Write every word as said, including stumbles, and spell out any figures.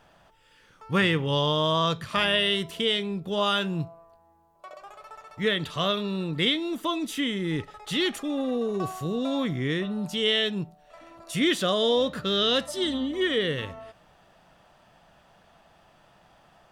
为我开天关。愿乘凌风去，直出浮云间。举手可近月。